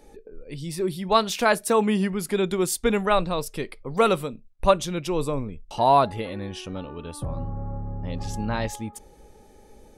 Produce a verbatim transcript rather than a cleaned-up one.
He, he once tried to tell me he was going to do a spinning roundhouse kick. Irrelevant. Punch in the jaws only. Hard hitting instrumental with this one. And just nicely...